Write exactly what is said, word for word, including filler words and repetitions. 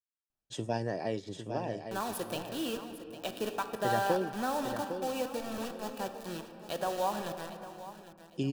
A gente vai, né? Aí a gente vai? Não, você tem que ir. É aquele parque da... Você já foi? Não, nunca fui. Eu tenho muita vontade de ir. É da Warner, né?